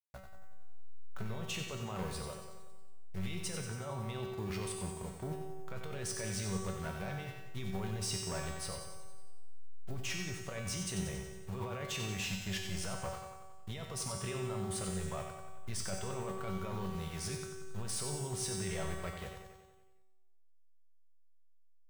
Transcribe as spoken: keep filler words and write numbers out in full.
К ночи подморозило. Ветер гнал мелкую жесткую крупу, которая скользила под ногами и больно секла лицо. Учуяв пронзительный, выворачивающий кишки запах, я посмотрел на мусорный бак, из которого, как голодный язык, высовывался дырявый пакет.